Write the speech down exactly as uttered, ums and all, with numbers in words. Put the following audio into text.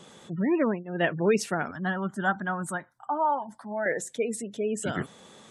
where do I know that voice from? And then I looked it up and I was like, oh, of course, Casey Kasem.